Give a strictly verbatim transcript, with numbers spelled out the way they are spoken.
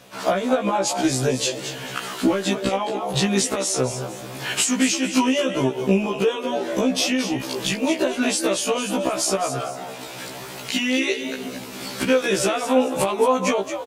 Ainda mais, presidente, o edital de licitação, substituindo um modelo antigo de muitas licitações do passado, que priorizavam valor de